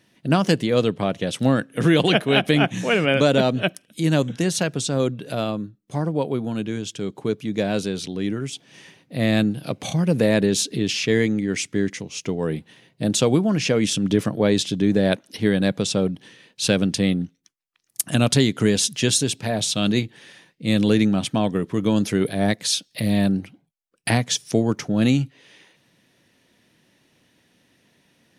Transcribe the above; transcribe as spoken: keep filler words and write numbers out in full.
And not that the other podcasts weren't real equipping. Wait a minute. But, um, you know, this episode, um, part of what we want to do is to equip you guys as leaders. And a part of that is is sharing your spiritual story. And so we want to show you some different ways to do that here in episode seventeen. And I'll tell you, Chris, just this past Sunday in leading my small group, we're going through Acts, and Acts four twenty